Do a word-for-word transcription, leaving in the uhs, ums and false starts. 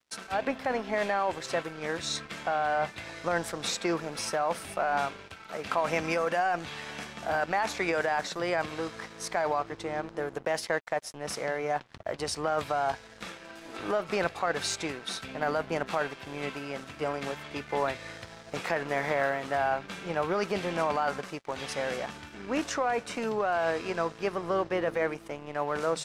I've been cutting hair now over seven years. Uh, learned from Stu himself. Um, I call him Yoda. I'm uh, Master Yoda, actually. I'm Luke Skywalker to him. They're the best haircuts in this area. I just love, uh, love being a part of Stu's, and I love being a part of the community and dealing with people and, and cutting their hair, and uh, you know, really getting to know a lot of the people in this area. We try to, uh, you know, give a little bit of everything. You know, we're a little